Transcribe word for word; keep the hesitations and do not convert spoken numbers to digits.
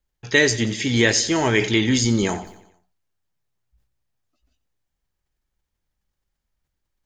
Thèse d'une filiation avec les Lusignan.